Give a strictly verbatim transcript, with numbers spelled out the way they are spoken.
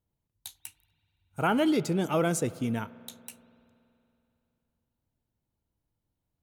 Ranar Litinin auren Sakina.